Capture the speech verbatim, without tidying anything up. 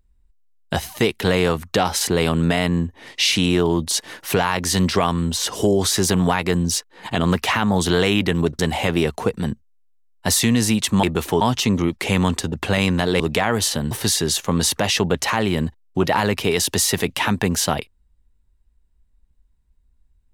A thick layer of dust lay on men, shields, flags and drums, horses and wagons, and on the camels laden with heavy equipment. As soon as each march before the marching group came onto the plain that lay the garrison, officers from a special battalion would allocate a specific camping site.